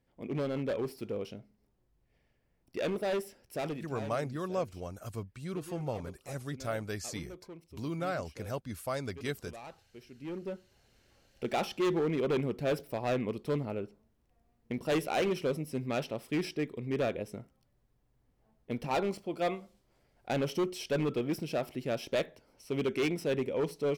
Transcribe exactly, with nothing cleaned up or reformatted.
und untereinander auszutauschen. Die Anreise zahlte die You remind your loved one of a beautiful moment every time they see it. Blue Nile can help you find the gift that der Gastgeber Uni oder in Hotels, Pfarrhallen oder Turnhallen. Im Preis eingeschlossen sind meist auch Frühstück und Mittagessen. Im Tagungsprogramm einer Stunde stände der wissenschaftliche Aspekt sowie der gegenseitige Austausch